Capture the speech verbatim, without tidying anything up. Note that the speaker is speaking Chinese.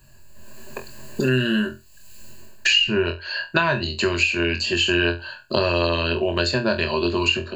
嗯。是，那你就是其实，呃，我们现在聊的都是可